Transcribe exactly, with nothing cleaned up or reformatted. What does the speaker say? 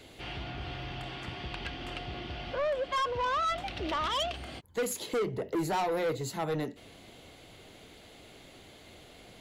Oh, you found one! Nice! This kid is out here just having a...